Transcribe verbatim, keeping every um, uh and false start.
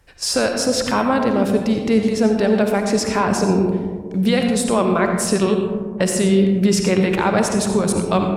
så, så skræmmer det mig, fordi det er ligesom dem, der faktisk har sådan virkelig stor magt til at sige, vi skal lægge arbejdslivskursen om.